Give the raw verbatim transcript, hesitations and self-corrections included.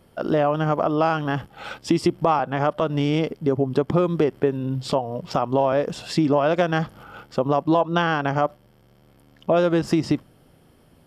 แล้วนะครับอันล่างนะสี่สิบบาทนะครับตอนนี้เดี๋ยวผมจะเพิ่มเบ็ดเป็นสอง สามร้อย สี่ร้อยแล้วกันนะสำหรับรอบหน้านะครับก็จะเป็นสี่สิบ